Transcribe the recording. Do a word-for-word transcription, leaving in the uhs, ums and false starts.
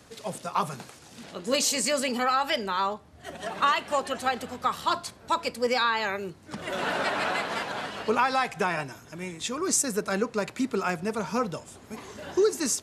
Of the oven. At least she's using her oven now. I caught her trying to cook a hot pocket with the iron. Well, I like Diana. I mean, she always says that I look like people I've never heard of. I mean, who is this